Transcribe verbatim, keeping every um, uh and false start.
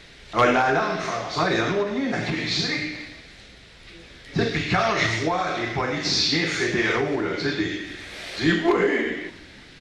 La lampe française, ils n'en ont rien à cuisiner. Puis quand je vois les politiciens fédéraux, là, des, des oui,